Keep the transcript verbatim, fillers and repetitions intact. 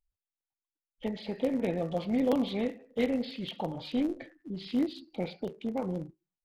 En setembre del dos mil onze eren sis coma cinc i sis respectivament.